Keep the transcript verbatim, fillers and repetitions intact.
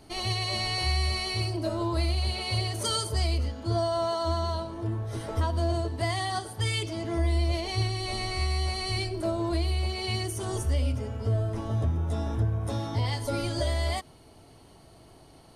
The whistles they did blow, how the bells they did ring, the whistles they did blow.